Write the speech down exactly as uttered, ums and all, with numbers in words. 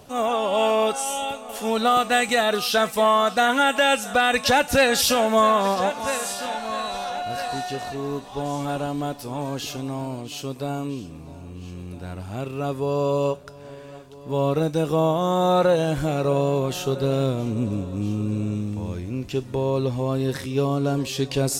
فولاد اگر شفا دهد از برکت شما. وقتی که خوب با حرمت آشنا شدم، در هر رواق وارد غار حرا شدم. با این که بالهای خیالم شکست